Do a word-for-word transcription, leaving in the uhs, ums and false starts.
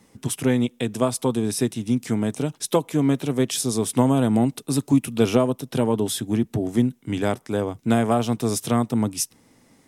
построени едва сто деветдесет и един километра, сто километра вече са за основен ремонт, за които държавата трябва да осигури половин милиард лева. Най-важната за страната магистрала